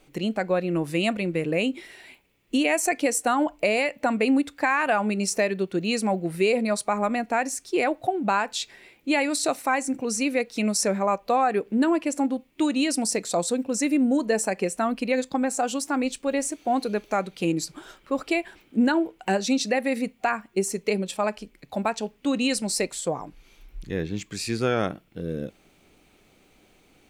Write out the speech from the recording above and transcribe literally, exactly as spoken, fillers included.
trinta agora em novembro, em Belém. E essa questão é também muito cara ao Ministério do Turismo, ao governo e aos parlamentares, que é o combate. E aí o senhor faz, inclusive, aqui no seu relatório, não a questão do turismo sexual. O senhor, inclusive, muda essa questão. Eu queria começar justamente por esse ponto, deputado Kennison, porque não, a gente deve evitar esse termo de falar que combate ao turismo sexual. É, a gente precisa é,